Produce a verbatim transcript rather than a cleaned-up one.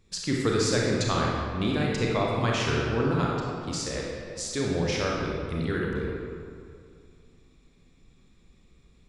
"Ask you for the second time, need I take off my shirt or not?" he said, still more sharply and irritably.